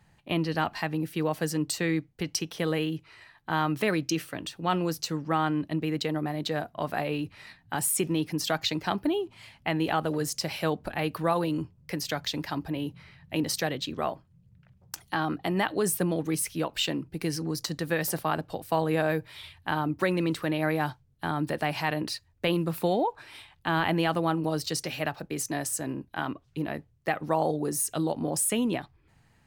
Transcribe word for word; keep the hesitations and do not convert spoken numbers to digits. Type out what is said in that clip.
ended up having a few offers, and two particularly um, very different. One was to run and be the general manager of a, a Sydney construction company, and the other was to help a growing construction company in a strategy role. Um, and that was the more risky option because it was to diversify the portfolio, um, bring them into an area um, that they hadn't been before. Uh, and the other one was just to head up a business, and, um, you know, that role was a lot more senior.